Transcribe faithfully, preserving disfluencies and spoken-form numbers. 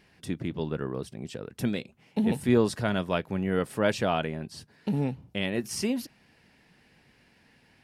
two people that are roasting each other. To me, mm-hmm. it feels kind of like when you're a fresh audience, mm-hmm. and it seems